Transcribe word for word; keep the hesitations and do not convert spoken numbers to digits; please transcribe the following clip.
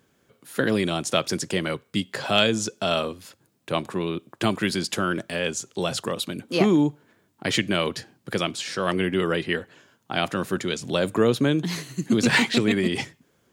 fairly nonstop since it came out because of Tom Cruise, Tom Cruise's turn as Les Grossman, yeah. who I should note, because I'm sure I'm going to do it right here, I often refer to as Lev Grossman, who is actually the